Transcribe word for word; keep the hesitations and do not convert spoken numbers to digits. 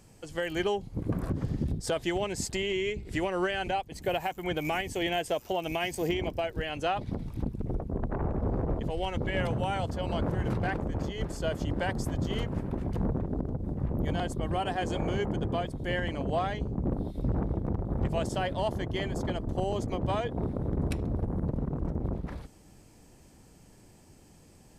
It's very little. So if you want to steer, if you want to round up, it's got to happen with the mainsail. You know, so I pull on the mainsail here, my boat rounds up. If I want to bear away, I'll tell my crew to back the jib. So if she backs the jib, you'll notice my rudder hasn't moved, but the boat's bearing away. If I say off again, it's going to pause my boat.